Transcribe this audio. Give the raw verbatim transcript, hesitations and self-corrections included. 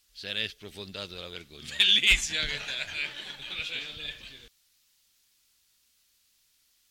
sarei sprofondato dalla vergogna. Bellissima che